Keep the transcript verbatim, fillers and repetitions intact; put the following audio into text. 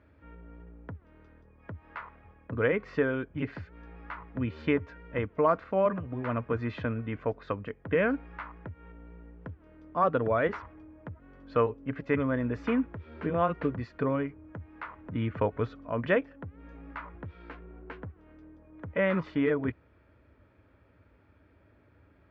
Great, so if we hit a platform, we want to position the focus object there. Otherwise, so if it's anywhere in the scene, we want to destroy the focus object. And here we